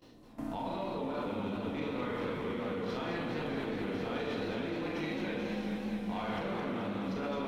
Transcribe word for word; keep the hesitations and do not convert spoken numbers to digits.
Although the weapons in the field are typically scientific exercises and easily cheated, our children themselves